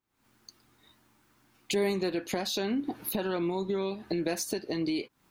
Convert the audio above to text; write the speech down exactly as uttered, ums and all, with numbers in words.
During the Depression, Federal-Mogul invested in the